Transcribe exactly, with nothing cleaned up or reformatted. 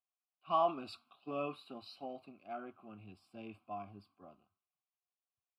Tom is close to assaulting Eric when he is saved by his brother.